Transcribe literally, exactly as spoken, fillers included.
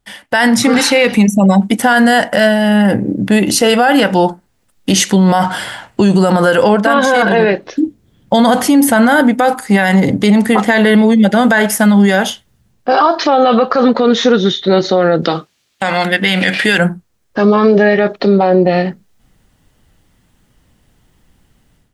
Ben şimdi şey yapayım sana. Bir tane e, bir şey var ya, bu iş bulma uygulamaları. Ha Oradan bir ha, şey buldum. evet. Onu atayım sana, bir bak, yani benim kriterlerime uymadı ama belki sana uyar. E, At valla, bakalım, konuşuruz üstüne sonra da. Tamam bebeğim, öpüyorum. Tamamdır, öptüm ben de.